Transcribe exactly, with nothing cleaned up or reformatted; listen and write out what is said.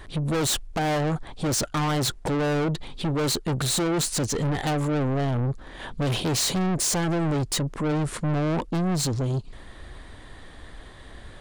He was pale, his eyes glowed, he was exhausted in every limb, but he seemed suddenly to breathe more easily.